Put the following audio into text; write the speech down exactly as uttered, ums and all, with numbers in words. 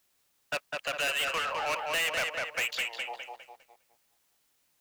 สัปดาห์นี้คุณโอ๊ตได้แบบแบบไปกิน